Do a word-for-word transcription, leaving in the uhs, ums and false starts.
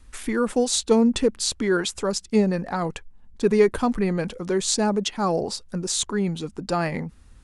Fearful stone-tipped spears thrust in and out, to the accompaniment of their savage howls and the screams of the dying.